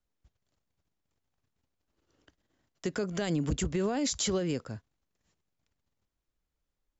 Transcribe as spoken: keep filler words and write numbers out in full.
ты когда-нибудь убиваешь человека